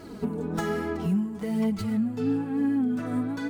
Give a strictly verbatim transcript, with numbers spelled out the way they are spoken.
இந்த ஜன்மம்